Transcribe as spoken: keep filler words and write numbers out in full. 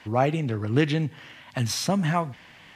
writing, their religion, and somehow